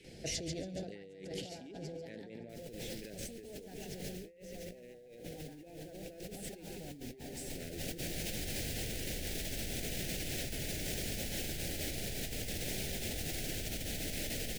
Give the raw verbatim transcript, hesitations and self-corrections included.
şeyden e, kişiyi, yani benim arkadaşım biraz stresli olmuş.